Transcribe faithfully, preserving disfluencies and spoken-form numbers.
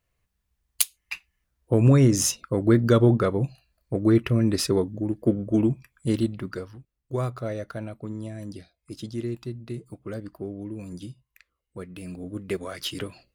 Omwezi ogw'eggabogabo ogwetondese waggulu ku ggulu eriddugavu gwakaayakana ku nnyanja ekigireetedde okulabika obulungi wadde ng'obudde bwa kiro.